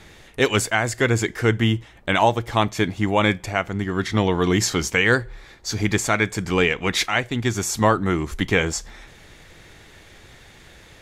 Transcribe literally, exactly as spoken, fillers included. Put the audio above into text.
It was as good as it could be, and all the content he wanted to have in the original release was there, so he decided to delay it, which I think is a smart move, because